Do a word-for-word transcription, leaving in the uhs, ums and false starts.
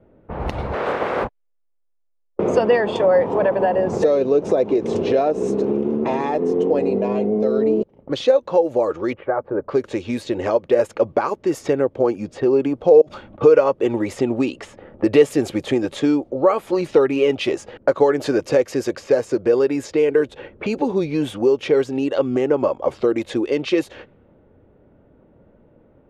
So they're short, whatever that is. So it looks like it's just ads twenty-nine thirty. Michelle Kovard reached out to the Click to Houston help desk about this CenterPoint utility pole put up in recent weeks. The distance between the two, roughly thirty inches. According to the Texas accessibility standards, people who use wheelchairs need a minimum of thirty-two inches